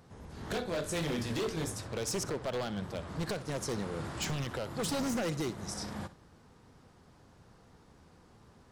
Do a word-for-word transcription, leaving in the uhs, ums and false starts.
Как вы оцениваете деятельность российского парламента? Никак не оцениваю. Почему никак? Потому что я не знаю их деятельность.